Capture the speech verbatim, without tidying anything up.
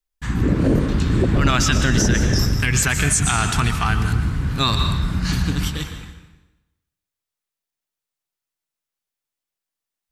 Oh no, I said thirty seconds. thirty seconds? Uh, twenty-five then. Oh, okay.